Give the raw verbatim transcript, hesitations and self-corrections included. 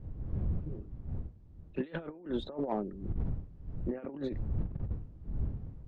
ليها rules طبعًا، ليها rules